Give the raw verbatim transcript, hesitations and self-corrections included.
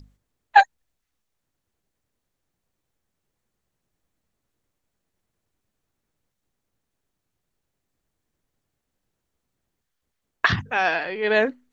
Ah, gracias.